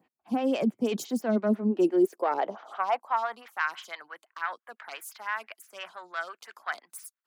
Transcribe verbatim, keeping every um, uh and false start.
Hey, it's Paige DeSorbo from Giggly Squad. High quality fashion without the price tag. Say hello to Quince.